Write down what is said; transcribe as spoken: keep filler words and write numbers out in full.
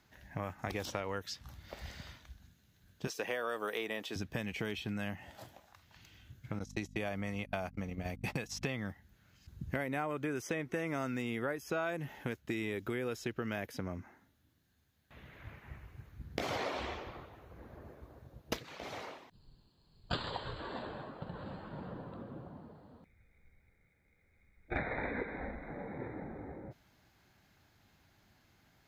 Well, I guess that works. Just a hair over eight inches of penetration there from the C C I Mini uh, Mini Mag Stinger. All right, now we'll do the same thing on the right side with the Aguila Super Maximum.